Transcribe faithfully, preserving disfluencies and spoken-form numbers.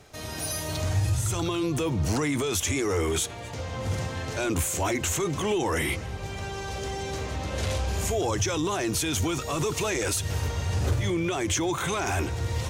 Summon the bravest heroes and fight for glory. Forge alliances with other players. Unite your clan